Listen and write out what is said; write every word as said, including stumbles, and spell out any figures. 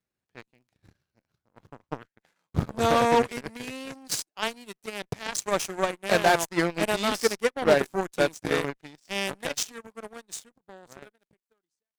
picking. No, it means I need a damn pass rusher right now. And that's the only and piece? And I'm not going to get one right. with the fourteenth pick. That's the only piece. And okay. next year we're going to win the Super Bowl, so right. they're going to pick thirty.